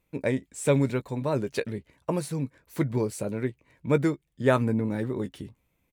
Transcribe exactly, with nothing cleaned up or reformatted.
ꯑꯩ ꯁꯃꯨꯗ꯭ꯔ ꯈꯣꯡꯕꯥꯜꯗ ꯆꯠꯂꯨꯏ ꯑꯃꯁꯨꯡ ꯐꯨꯠꯕꯣꯜ ꯁꯥꯟꯅꯔꯨꯏ꯫ ꯃꯗꯨ ꯌꯥꯝꯅ ꯅꯨꯡꯉꯥꯏꯕ ꯑꯣꯏꯈꯤ꯫